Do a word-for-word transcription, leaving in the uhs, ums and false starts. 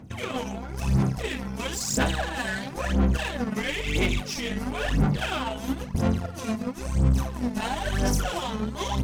It was sad and raging went down as the